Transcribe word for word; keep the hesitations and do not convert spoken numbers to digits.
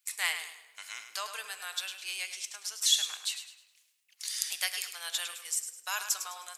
tknęli. Mhm. Dobry menadżer wie, jak ich tam zatrzymać. I takich menadżerów jest bardzo mało na